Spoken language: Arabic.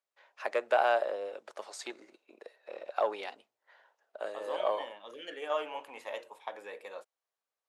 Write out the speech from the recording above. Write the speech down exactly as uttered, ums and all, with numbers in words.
حاجات بقى آه، بتفاصيل آه، قوي يعني. اظن اه آه. اظن الاي اي ممكن يساعدكم في حاجه زي كده.